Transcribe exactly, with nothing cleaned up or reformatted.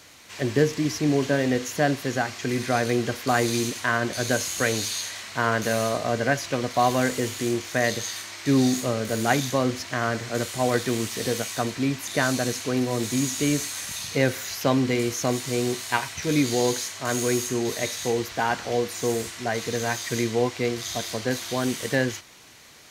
And this D C motor in itself is actually driving the flywheel and other springs, and uh, uh, the rest of the power is being fed to uh, the light bulbs and uh, the power tools. It is a complete scam that is going on these days. If someday something actually works, I'm going to expose that also, like it is actually working, but for this one it is